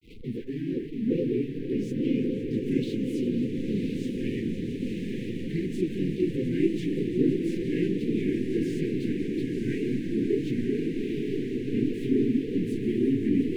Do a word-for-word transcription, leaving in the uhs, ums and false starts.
The is not deficiency in Spain. Consequently, the nature of roots and land is subject to high original influence and stability.